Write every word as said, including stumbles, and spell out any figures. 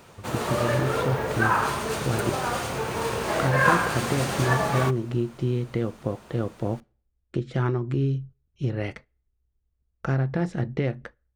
Karatac adek ma rangigi tye te opok te opok kicanogi i rek. Karatac adek